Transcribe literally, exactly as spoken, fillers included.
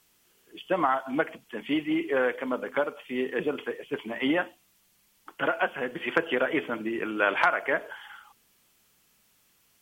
اجتمع المكتب التنفيذي كما ذكرت في جلسة استثنائية ترأسها بصفته رئيسا للحركة